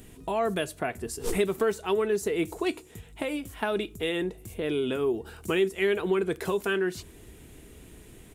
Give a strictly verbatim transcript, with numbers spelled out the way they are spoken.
are best practices. Hey, but first I wanted to say a quick hey, howdy, and hello. My name is Aaron. I'm one of the co-founders